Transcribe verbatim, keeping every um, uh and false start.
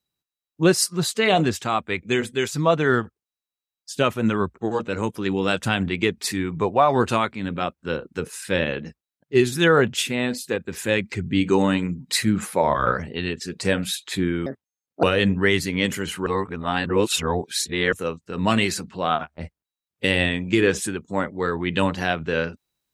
let's let's stay on this topic. There's there's some other stuff in the report that hopefully we'll have time to get to. But while we're talking about the the Fed, is there a chance that the Fed could be going too far in its attempts to, well, in raising interest rates or of the money supply and get us to the point where we don't have the